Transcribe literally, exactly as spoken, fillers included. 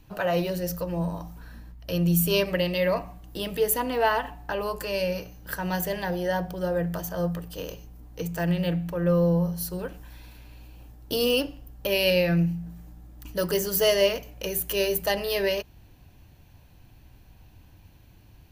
Para ellos es como en diciembre, enero, y empieza a nevar, algo que jamás en la vida pudo haber pasado porque están en el polo sur. Y eh, lo que sucede es que esta nieve